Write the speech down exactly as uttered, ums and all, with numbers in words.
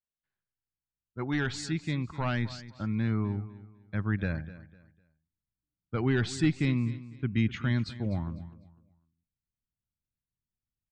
that we are seeking Christ anew every day, that we are seeking to be transformed.